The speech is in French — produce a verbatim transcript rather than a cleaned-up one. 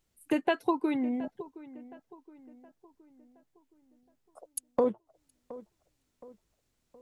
peut-être pas trop connu. Ok.